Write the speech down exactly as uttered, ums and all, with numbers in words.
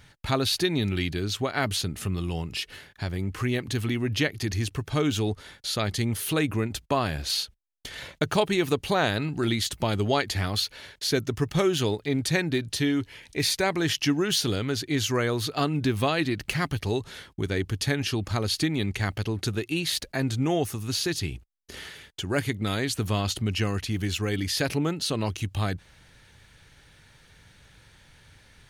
Palestinian leaders were absent from the launch, having preemptively rejected his proposal, citing flagrant bias. A copy of the plan, released by the White House, said the proposal intended to establish Jerusalem as Israel's undivided capital, with a potential Palestinian capital to the east and north of the city. To recognize the vast majority of Israeli settlements on occupied